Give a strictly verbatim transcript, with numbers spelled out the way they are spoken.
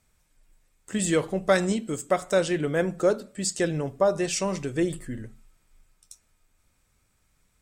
Plusieurs compagnies peuvent partager le même code puisqu'elles n'ont pas d'échange de véhicules.